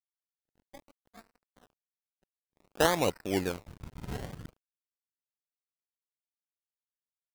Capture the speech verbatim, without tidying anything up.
Там и пуля.